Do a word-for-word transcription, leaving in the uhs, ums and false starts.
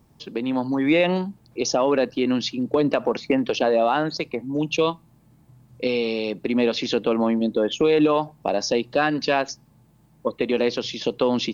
venimos muy bien. Esa obra tiene un cincuenta por ciento ya de avance, que es mucho. Eh, primero se hizo todo el movimiento de suelo para seis canchas. Posterior a eso se hizo todo un sistema